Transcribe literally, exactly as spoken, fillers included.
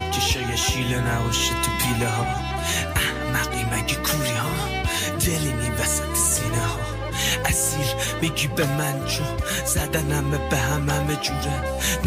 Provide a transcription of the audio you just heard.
که شاید شیله نباشه تو پیله ها، احمقی مگه کوری ها، دلی می وسط سینه ها، اصیل بگی به من چون زدنم به هم همه جوره.